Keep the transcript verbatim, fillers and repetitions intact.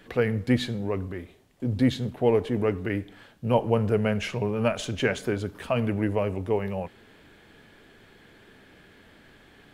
playing decent rugby, decent quality rugby, not one-dimensional, and that suggests there's a kind of revival going on.